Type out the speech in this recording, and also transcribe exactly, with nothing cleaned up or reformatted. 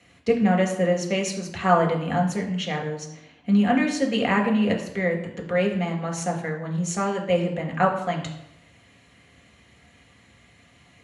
Dick noticed that his face was pallid in the uncertain shadows, and he understood the agony of spirit that the brave man must suffer when he saw that they had been outflanked